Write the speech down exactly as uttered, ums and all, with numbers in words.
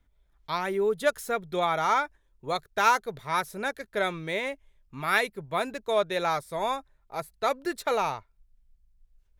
आयोजकसभ द्वारा वक्ताक भाषणक क्रममे माइक बन्द कऽ देलासँ स्तब्ध छलाह।